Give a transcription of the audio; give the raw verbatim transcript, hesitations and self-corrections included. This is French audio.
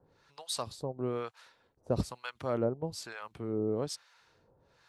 Non, ça ressemble, heu, ça ressemble même pas à l'allemand, c'est un peu ouais, c